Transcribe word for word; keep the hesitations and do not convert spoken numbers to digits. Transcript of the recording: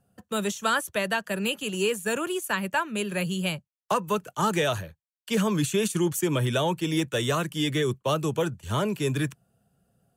आत्मविश्वास पैदा करने के लिए जरूरी सहायता मिल रही है। अब वक्त आ गया है कि हम विशेष रूप से महिलाओं के लिए तैयार किए गए उत्पादों पर ध्यान केंद्रित